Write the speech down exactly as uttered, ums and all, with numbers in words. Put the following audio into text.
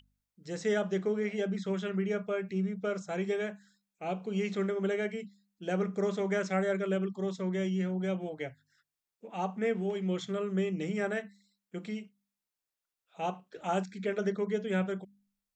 जैसे आप देखोगे कि अभी सोशल मीडिया पर, टीवी पर, सारी जगह आपको यही सुनने को मिलेगा कि लेवल क्रॉस हो गया, साढ़े आठ का लेवल क्रॉस हो गया, ये हो गया, वो हो गया। तो आपने वो इमोशनल में नहीं आना है, क्योंकि आप आज की कैंडल देखोगे तो यहाँ पे